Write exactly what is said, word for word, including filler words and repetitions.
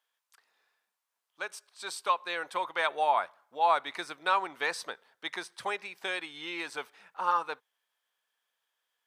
Let's just stop there and talk about why. Why? Because of no investment. Because twenty, thirty years of, ah, oh, the